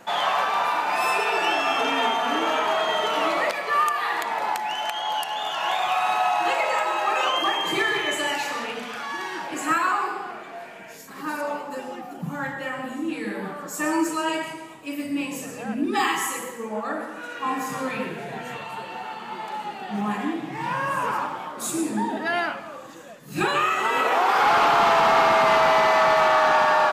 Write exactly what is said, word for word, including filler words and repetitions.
Sounds like if it makes a massive roar on three. One, two, three.